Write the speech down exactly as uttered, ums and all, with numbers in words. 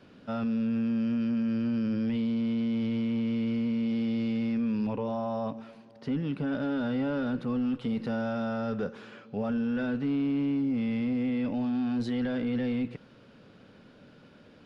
ميم را تلك آيات الكتاب والذي أنزل إليك